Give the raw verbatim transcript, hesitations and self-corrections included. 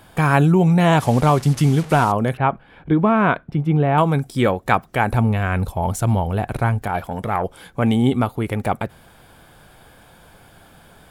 การล่วงหน้าของเราจริงๆหรือเปล่านะครับหรือว่าจริงๆแล้วมันเกี่ยวกับการทำงานของสมองและร่างกายของเราวันนี้มาคุยกันกับ